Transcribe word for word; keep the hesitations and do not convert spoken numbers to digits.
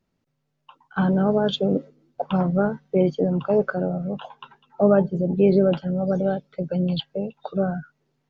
aha naho baje kuhava berekeza mu karere ka Rubavu aho bageze bwije bajyanwa aho bari bateganyijwe kurara